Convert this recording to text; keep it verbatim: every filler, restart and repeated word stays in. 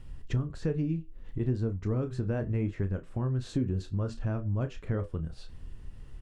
"Junk," said he, "it is of drugs of that nature that pharmaceutists must have much carefulness.